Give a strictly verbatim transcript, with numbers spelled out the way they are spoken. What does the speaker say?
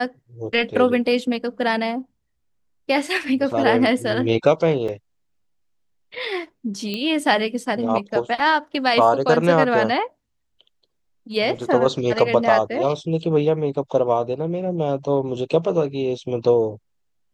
वो रेट्रो तेरी। Vintage makeup कराना है। कैसा ये मेकअप सारे कराना है सर? मेकअप है ये? जी, ये सारे के सारे ये आपको मेकअप है, आपकी वाइफ को सारे कौन करने सा आते हैं? करवाना है? यस, मुझे तो बस सारे मेकअप करने बता आते हैं। दिया उसने कि भैया मेकअप करवा देना मेरा, मैं तो मुझे क्या पता कि इसमें तो